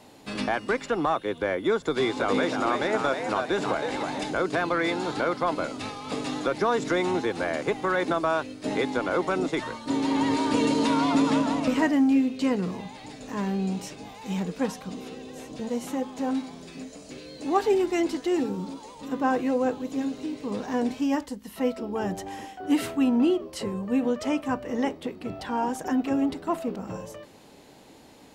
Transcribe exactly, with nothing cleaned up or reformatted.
At Brixton Market, they're used to the Salvation Army, but not this way. No tambourines, no trombones. The Joy Strings in their hit parade number, It's an Open Secret. We had a new general, and he had a press conference, and they said, um, what are you going to do about your work with young people? And he uttered the fatal words, if we need to, we will take up electric guitars and go into coffee bars.